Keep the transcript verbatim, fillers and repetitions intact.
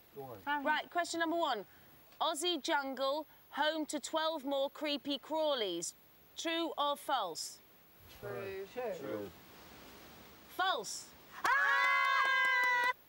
Go on. Harry. Right, question number one. Aussie jungle, home to twelve more creepy crawlies. True or false? True. True. True. False. Ah!